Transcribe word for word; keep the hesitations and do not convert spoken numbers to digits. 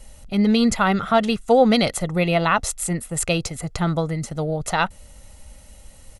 In the meantime, hardly four minutes had really elapsed since the skaters had tumbled into the water.